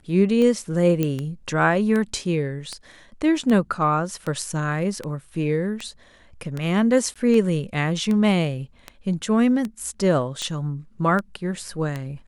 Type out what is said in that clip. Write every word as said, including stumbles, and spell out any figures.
Beauteous lady, dry your tears. There's no cause for sighs or fears. Command as freely as you may. Enjoyment still shall mark your sway.